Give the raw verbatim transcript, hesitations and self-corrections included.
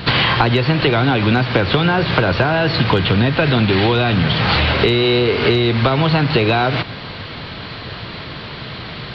Ayer se entregaron a algunas personas frazadas y colchonetas donde hubo daños. Eh, eh, vamos a entregar